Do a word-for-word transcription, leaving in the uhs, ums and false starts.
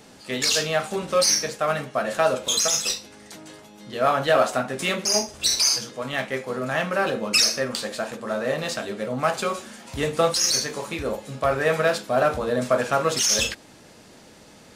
que yo tenía juntos y que estaban emparejados, por lo tanto, llevaban ya bastante tiempo. Se suponía que Eco era una hembra, le volví a hacer un sexaje por A D N, salió que era un macho, y entonces les he cogido un par de hembras para poder emparejarlos y poder